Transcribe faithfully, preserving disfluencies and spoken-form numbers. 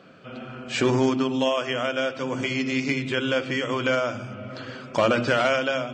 شهود الله على توحيده جل في علاه. قال تعالى: